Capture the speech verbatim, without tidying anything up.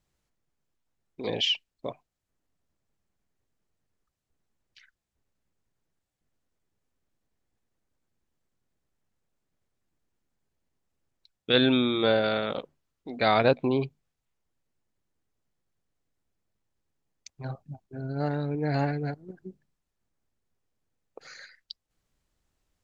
ماشي صح. فيلم آه، جعلتني.